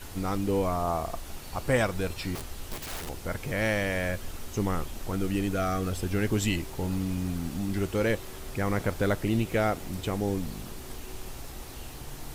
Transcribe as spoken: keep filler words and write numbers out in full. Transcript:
andando a, a perderci, perché insomma quando vieni da una stagione così con un giocatore che ha una cartella clinica diciamo